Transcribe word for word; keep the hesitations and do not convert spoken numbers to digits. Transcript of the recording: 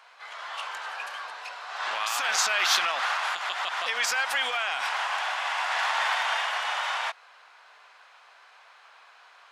Wow. Sensational. It was everywhere.